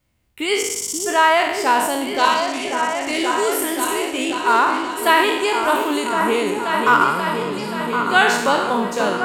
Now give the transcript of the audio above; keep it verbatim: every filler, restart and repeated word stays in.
कृष्णदेवरायक शासनकाल में तेलुगु संस्कृति आ साहित्य प्रफुल्लित भेल आ उत्कर्ष पर पहुँचल।